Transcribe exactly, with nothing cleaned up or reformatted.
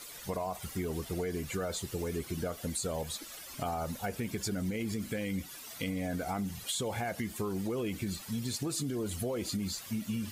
but off the field with the way they dress, with the way they conduct themselves. Um, I think it's an amazing thing, and I'm so happy for Willie because you just listen to his voice, and he's he, he